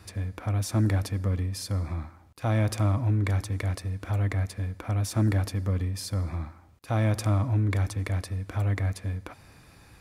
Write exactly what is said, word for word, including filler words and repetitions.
Te parasamgate bodhi soha. Tayata om gate gate paragate parasamgate bodhi soha. Tayata om gate gate paragate